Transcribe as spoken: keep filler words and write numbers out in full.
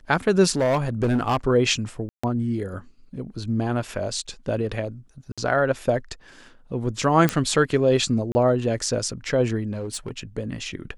After this law had been in operation for one year, it was manifest that it had the desired effect of withdrawing from circulation the large excess of Treasury notes which had been issued.